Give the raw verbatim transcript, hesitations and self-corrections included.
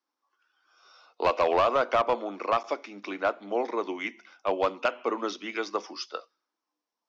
La teulada acaba amb un ràfec inclinat molt reduït aguantat per unes bigues de fusta.